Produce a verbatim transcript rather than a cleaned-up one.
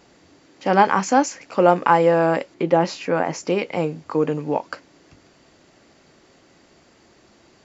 Jalan Asas Kolam Ayer Industrial Estate and Golden Walk